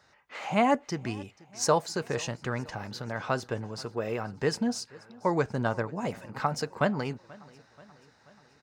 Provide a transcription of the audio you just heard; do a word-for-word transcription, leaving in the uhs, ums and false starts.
had to be self-sufficient during times when their husband was away on business or with another wife, and consequently,